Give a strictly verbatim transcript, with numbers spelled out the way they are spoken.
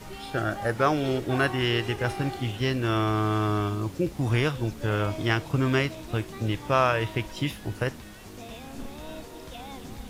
Eh ben, on, on a des, des personnes qui viennent euh, concourir, donc euh, il y a un chronomètre qui n'est pas effectif en fait.